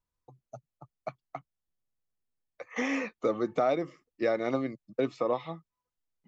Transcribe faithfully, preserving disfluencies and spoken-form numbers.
طب انت عارف، يعني انا بالنسبه لي بصراحه